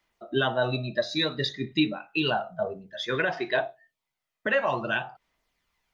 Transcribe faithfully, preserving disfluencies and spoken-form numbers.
la delimitació descriptiva i la delimitació gràfica, prevaldrà